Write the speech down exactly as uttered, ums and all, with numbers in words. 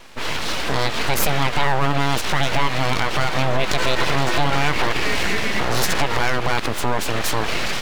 Like, I seem like that woman is pretty good, and I thought maybe we could be doing after. Just a good bar bar performance, so.